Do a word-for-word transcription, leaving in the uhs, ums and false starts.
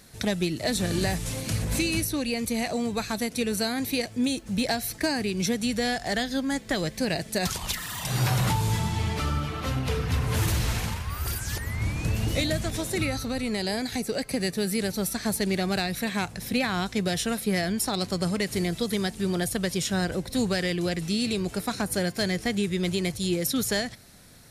أقرب الأجل. في سوريا انتهاء مباحثات لوزان في بأفكار جديدة رغم التوترات. إلى تفاصيل أخبارنا الآن، حيث أكدت وزيرة الصحة سميرة مرعي فريعة عقب إشرافها أمس على تظاهرة انتظمت بمناسبة شهر أكتوبر الوردي لمكافحة سرطان الثدي بمدينة سوسة